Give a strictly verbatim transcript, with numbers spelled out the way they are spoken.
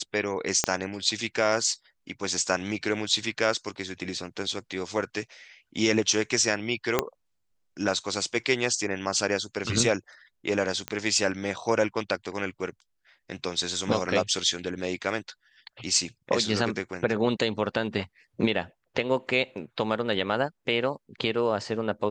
pero están emulsificadas y pues están microemulsificadas porque se utiliza un tensoactivo fuerte. Y el hecho de que sean micro, las cosas pequeñas tienen más área Ujú. superficial y el área superficial mejora el contacto con el cuerpo. Entonces eso mejora Ok. la absorción del medicamento. Y sí, eso Oye, es lo esa que te cuento. pregunta importante. Mira, tengo que tomar una llamada, pero quiero hacer una pausa.